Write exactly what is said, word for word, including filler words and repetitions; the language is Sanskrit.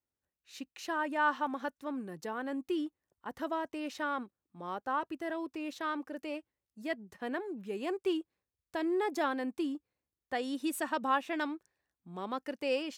शिक्षायाः महत्त्वं न जानन्ति अथवा तेषां मातापितरौ तेषां कृते यत् धनं व्ययन्ति तन्न जानन्ति तैः सह भाषणं मम कृते इष्टं नास्ति।